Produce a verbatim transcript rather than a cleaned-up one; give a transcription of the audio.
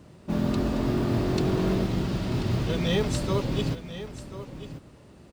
Wir nehmen es dort nicht.